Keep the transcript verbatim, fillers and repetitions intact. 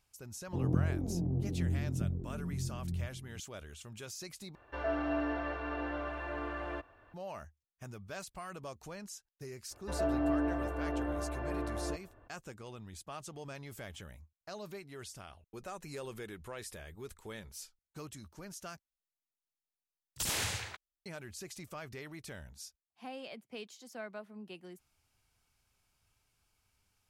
than similar brands. Get your hands on buttery soft cashmere sweaters from just sixty more. And the best part about Quince, they exclusively partner with factories committed to safe, ethical, and responsible manufacturing. Elevate your style without the elevated price tag with Quince. Go to quince dot com. three hundred sixty-five day returns. Hey, it's Paige DeSorbo from Giggly